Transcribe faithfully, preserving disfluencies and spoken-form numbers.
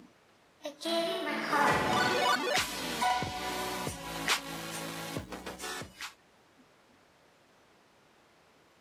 It gave my heart.